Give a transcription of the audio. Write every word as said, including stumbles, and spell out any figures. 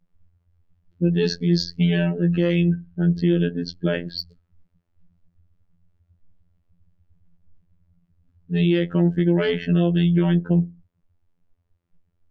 The disk is here again until it is placed. The uh, configuration of the joint comp